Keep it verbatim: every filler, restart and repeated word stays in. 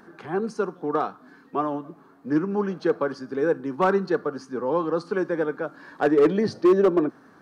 cancer కూడా మనం నిర్మూలించే పరిస్థితి లేదా నివారించే పరిస్థితి, రోగగ్రస్తులైతే కనుక అది ఎర్లీ స్టేజ్లో మనం